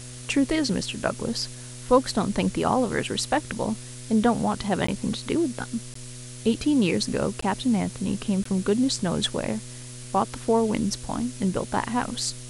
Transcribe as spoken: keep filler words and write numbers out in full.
Truth is, Mister Douglas, folks don't think the Olivers respectable, and don't want to have anything to do with them. Eighteen years ago, Captain Anthony came from goodness knows where, bought the Four Winds Point, and built that house.